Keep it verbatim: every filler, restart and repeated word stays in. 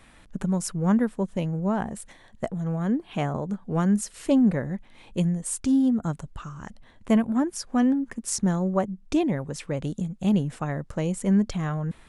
But the most wonderful thing was that when one held one's finger in the steam of the pot, then at once one could smell what dinner was ready in any fireplace in the town.